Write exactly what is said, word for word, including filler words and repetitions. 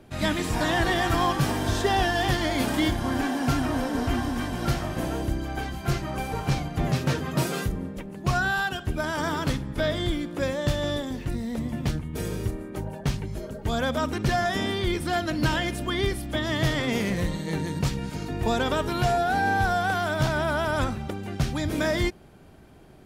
Got me standing on shaky ground. What about it, baby? What about the days and the nights we spent? What about the love we made?